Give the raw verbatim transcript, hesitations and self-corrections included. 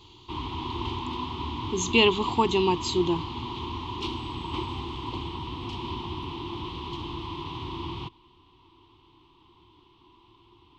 сбер выходим отсюда